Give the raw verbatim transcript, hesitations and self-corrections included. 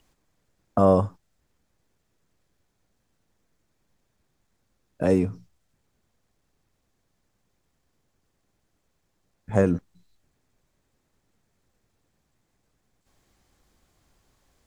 اه. ايوه. حلو.